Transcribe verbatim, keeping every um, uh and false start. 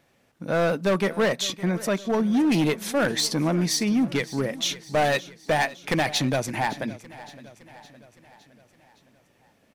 Uh, they'll get rich. And it's like, well, you eat it first, and let me see you get rich. But that connection doesn't happen.